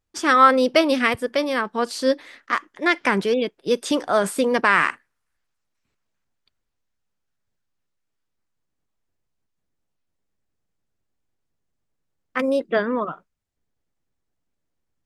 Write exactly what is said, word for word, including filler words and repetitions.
想哦，你被你孩子被你老婆吃啊，那感觉也也挺恶心的吧？啊，你等我，